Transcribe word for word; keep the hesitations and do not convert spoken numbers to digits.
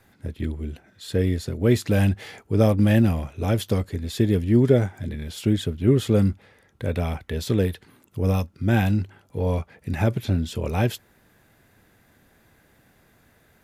that you will say is a wasteland without men or livestock in the city of Judah and in the streets of Jerusalem that are desolate, without man or inhabitants or livestock.